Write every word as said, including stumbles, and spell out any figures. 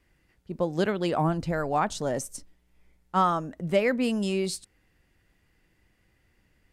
people literally on terror watch lists, um, they're being used